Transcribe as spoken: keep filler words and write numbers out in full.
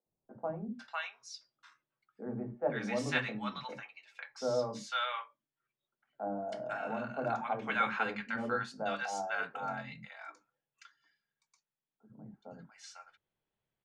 The planes? The planes? There is a setting, there is a one, setting little one little thing you need to fix. So, so uh, uh, I want to point out, how, to point out how to get there first. Notice that I, that I am... Look at my son. Look at my son.